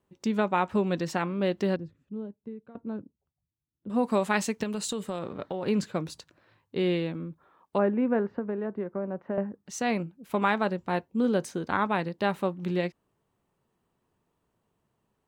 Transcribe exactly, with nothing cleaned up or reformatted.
de var bare på med det samme med det her. Det er godt, når H K var faktisk ikke dem, der stod for overenskomst. Øhm, og alligevel så vælger de at gå ind og tage sagen. For mig var det bare et midlertidigt arbejde, derfor ville jeg ikke